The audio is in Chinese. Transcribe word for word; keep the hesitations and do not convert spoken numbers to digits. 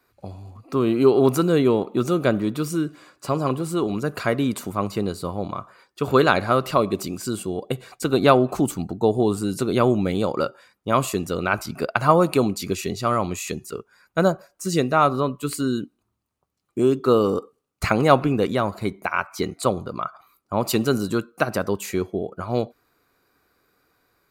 哦，对，有我真的有有这个感觉，就是常常就是我们在开立处方签的时候嘛，就回来他又跳一个警示说，哎，这个药物库存不够，或者是这个药物没有了，你要选择哪几个啊？他会给我们几个选项让我们选择。那那之前大家都知道，就是有一个糖尿病的药可以打减重的嘛，然后前阵子就大家都缺货，然后